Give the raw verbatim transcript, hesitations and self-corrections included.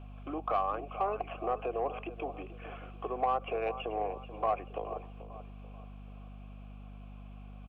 Luka Einfalt na tenorski tubi. Po domače rečemo bariton.